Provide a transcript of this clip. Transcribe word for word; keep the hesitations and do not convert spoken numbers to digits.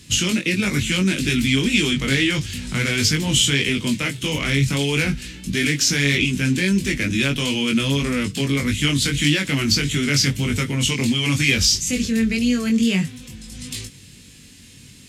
en la región del Biobío, y para ello agradecemos el contacto a esta hora del ex intendente, candidato a gobernador por la región, Sergio Yacaman. Sergio, gracias por estar con nosotros. Muy buenos días. Sergio, bienvenido, buen día.